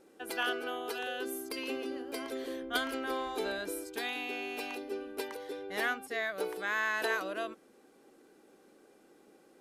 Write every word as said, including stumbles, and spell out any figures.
I know the steel, I know the strength, and I'm terrified out of